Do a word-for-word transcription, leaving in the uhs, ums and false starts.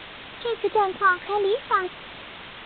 这次战况还离法